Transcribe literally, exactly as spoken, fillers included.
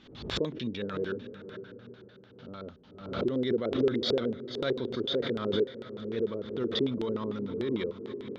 function generator. Uh, uh, you only get about thirty-seven cycles per second out of it. I get about thirteen going on in the video.